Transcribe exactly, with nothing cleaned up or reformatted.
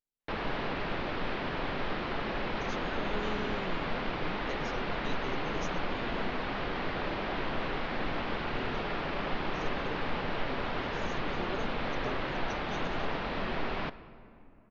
Es muy interesante que tener este como